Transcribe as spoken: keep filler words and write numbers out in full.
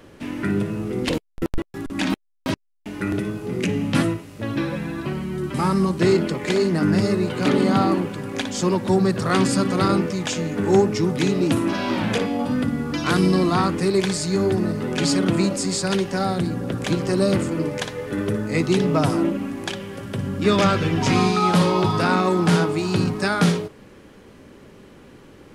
M'hanno detto che in America le auto sono come transatlantici o giù di lì. Hanno la televisione, i servizi sanitari, il telefono ed il bar. Io vado in giro da una vita